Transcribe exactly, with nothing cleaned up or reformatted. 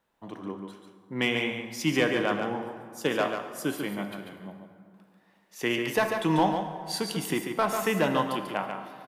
contre l'autre. Mais s'il y a de l'amour, cela se fait naturellement. C'est exactement ce qui s'est passé dans notre cas.